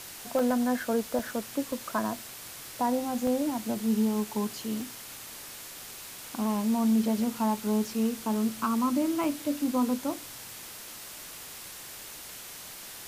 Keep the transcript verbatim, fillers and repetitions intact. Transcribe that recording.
করলাম না, শরীরটা সত্যি খুব খারাপ। তারই মাঝে একটা ভিডিও করছি আর মন মেজাজও খারাপ রয়েছে, কারণ আমাদের লাইফটা কি বলতো,